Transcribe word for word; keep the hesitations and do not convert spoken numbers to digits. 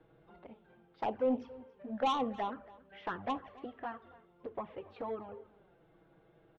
Și atunci gazda și-a dat fica după feciorul